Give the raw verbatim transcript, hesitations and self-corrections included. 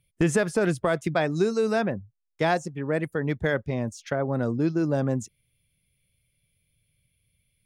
This episode is brought to you by Lululemon. Guys, if you're ready for a new pair of pants, try one of Lululemon's